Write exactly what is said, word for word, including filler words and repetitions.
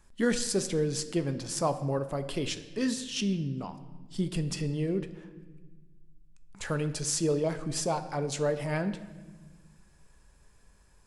Your sister is given to self-mortification, is she not? He continued, turning to Celia, who sat at his right hand.